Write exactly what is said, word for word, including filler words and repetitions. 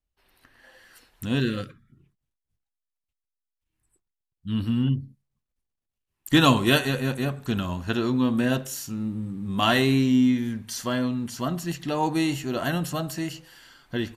Ne, der, mhm. Genau, ja, ja, ja, ja, genau. Ich hatte irgendwann März, m, Mai zweiundzwanzig, glaube ich, oder einundzwanzig, hatte ich